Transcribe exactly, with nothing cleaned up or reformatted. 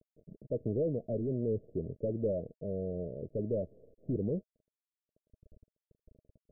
так называемая арендная схема, когда, когда фирма